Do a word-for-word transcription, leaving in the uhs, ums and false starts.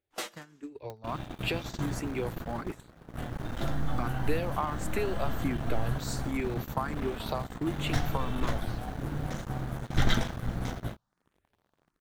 can do a lot just using your voice. But there are still a few times you'll find yourself reaching for a mouse.